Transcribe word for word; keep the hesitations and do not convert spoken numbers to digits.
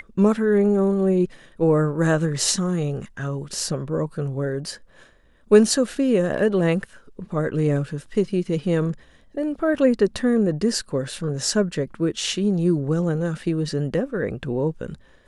muttering only, or rather sighing out some broken words, when Sophia at length, partly out of pity to him, and partly to turn the discourse from the subject which she knew well enough he was endeavouring to open,